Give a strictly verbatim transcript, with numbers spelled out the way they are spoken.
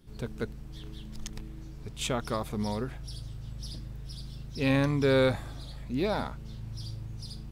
Took the, the chuck off the motor. And uh, yeah,